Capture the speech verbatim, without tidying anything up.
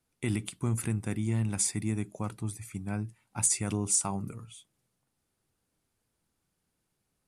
El equipo enfrentaría en la serie de cuartos de final a Seattle Sounders.